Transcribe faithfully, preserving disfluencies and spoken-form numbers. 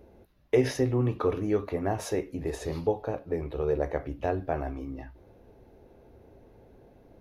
Es el único río que nace y desemboca dentro de la capital panameña.